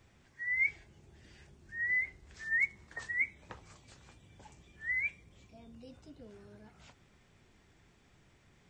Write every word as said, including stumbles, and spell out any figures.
Kayak begitu tuh.